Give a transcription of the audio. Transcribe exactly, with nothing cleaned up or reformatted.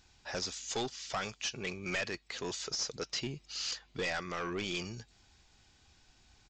has a full functioning medical facility where marine